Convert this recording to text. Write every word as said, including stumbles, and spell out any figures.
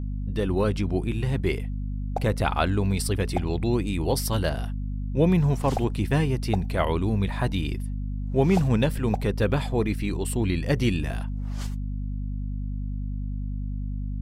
لا الواجب إلا به، كتعلم صفة الوضوء والصلاة، ومنه فرض كفاية كعلوم الحديث، ومنه نفل كالتبحر في أصول الأدلة.